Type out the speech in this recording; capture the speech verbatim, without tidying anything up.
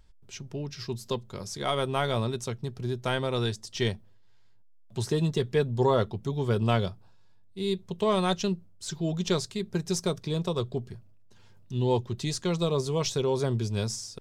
ще получиш отстъпка. Сега веднага, нали, цъкни преди таймера да изтече. Последните пет броя, купи го веднага. И по този начин психологически притискат клиента да купи. Но ако ти искаш да развиваш сериозен бизнес,